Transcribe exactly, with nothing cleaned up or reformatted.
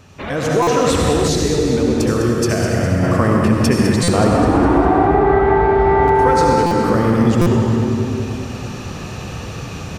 As Russia's full-scale military attack on Ukraine continues tonight, the president of Ukraine is